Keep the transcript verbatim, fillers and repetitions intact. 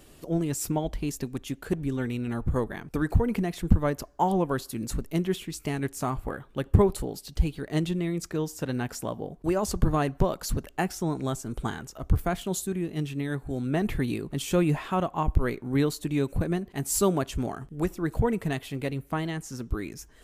only a small taste of what you could be learning in our program. The Recording Connection provides all of our students with industry standard software like Pro Tools to take your engineering skills to the next level. We also provide books with excellent lesson plans, a professional studio engineer who will mentor you and show you how to operate real studio equipment, and so much more. With the Recording Connection, getting finance is a breeze.